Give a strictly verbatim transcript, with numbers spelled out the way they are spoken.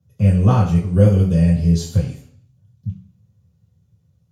and logic rather than his faith.